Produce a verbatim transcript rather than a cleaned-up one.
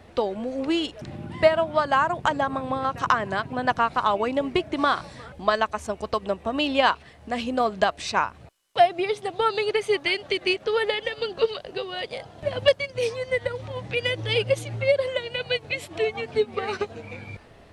to umuwi. Pero wala raw alam ang mga kaanak na nakakaaway ng biktima. Malakas ang kutob ng pamilya na hinold up siya. Five years na po aming residente dito, wala namang gumagawa niyan. Dapat hindi nyo na lang po pinatay kasi pera lang naman gusto nyo, di ba?